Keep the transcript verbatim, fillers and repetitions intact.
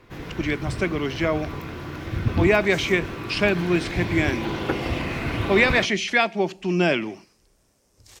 W dziewiętnastego rozdziału pojawia się przebłysk happy endu. Pojawia się światło w tunelu.